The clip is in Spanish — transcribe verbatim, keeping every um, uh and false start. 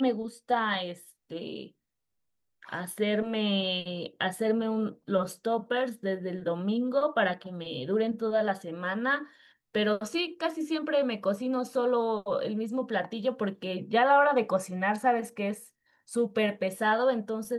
me gusta este hacerme, hacerme un, los toppers desde el domingo para que me duren toda la semana, pero sí, casi siempre me cocino solo el mismo platillo porque ya a la hora de cocinar sabes que es súper pesado, entonces